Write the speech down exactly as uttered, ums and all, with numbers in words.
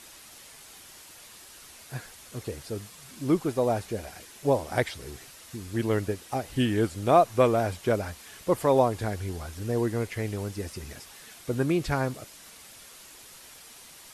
Okay, so Luke was the last Jedi. Well, actually, we learned that uh, he is not the last Jedi. But for a long time he was. And they were going to train new ones. Yes, yes, yes. But in the meantime,